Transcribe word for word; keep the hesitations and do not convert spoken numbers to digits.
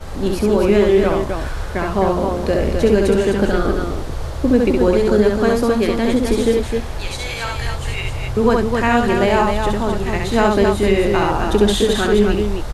你情我愿的这种，然后对这个就是可能会不会比国内更加宽松一点，但是其实也是要根据，如果他要你 lay off 之后，你还是要根据啊、呃、这个市场运营。